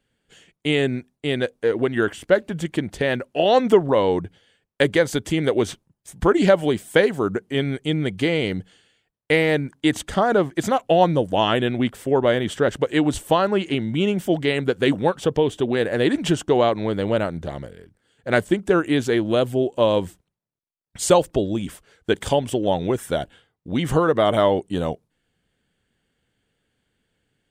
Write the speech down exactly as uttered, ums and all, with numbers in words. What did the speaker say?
in in uh, when you're expected to contend on the road against a team that was pretty heavily favored in in the game. And it's kind of, it's not on the line in week four by any stretch, but it was finally a meaningful game that they weren't supposed to win. And they didn't just go out and win, they went out and dominated. And I think there is a level of self-belief that comes along with that. We've heard about how, you know,